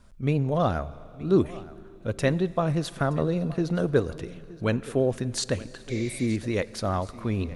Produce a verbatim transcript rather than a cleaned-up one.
Meanwhile, Louis, attended by his family and his nobility, went forth in state to receive the exiled queen.